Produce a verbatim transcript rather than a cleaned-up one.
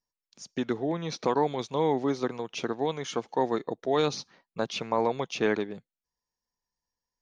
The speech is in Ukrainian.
З-під гуні старому знову визирнув червоний шовковий опояс на чималому череві.